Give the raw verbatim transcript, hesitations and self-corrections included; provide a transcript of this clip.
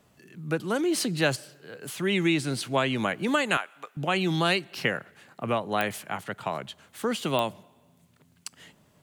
But let me suggest three reasons why you might. You might not, but why you might care about life after college. First of all,